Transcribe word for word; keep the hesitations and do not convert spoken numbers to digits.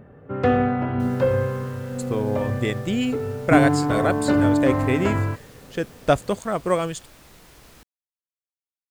στο ντι εν ντι, πρέπει να κάτσεις να γράψεις, να κάνεις credit και ταυτόχρονα πρόγραμμες του.